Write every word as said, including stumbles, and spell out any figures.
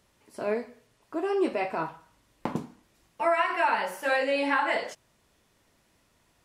So, good on you, Becca. Alright guys, so there you have it.